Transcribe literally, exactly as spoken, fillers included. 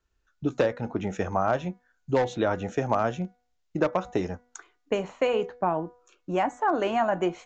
do técnico de enfermagem, do auxiliar de enfermagem e da parteira. Perfeito, Paulo. E essa lei, ela define